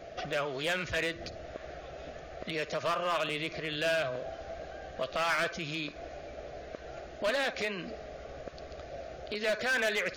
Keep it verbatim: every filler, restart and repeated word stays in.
وحده ينفرد ليتفرغ لذكر الله وطاعته. ولكن إذا كان الاعتقاد